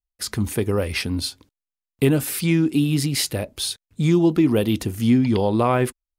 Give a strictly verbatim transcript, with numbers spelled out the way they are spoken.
configurations. In a few easy steps, you will be ready to view your live